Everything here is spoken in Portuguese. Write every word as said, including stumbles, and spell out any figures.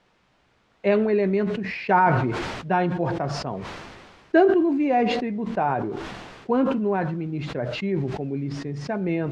é um elemento chave da importação, tanto no viés tributário quanto no administrativo, como licenciamento,